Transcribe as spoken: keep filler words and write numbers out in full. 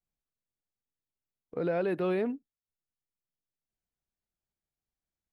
Hola, Ale, ¿todo bien?